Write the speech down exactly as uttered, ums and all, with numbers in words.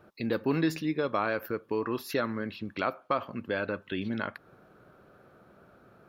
In der Bundesliga war er für Borussia Mönchengladbach und Werder Bremen aktiv.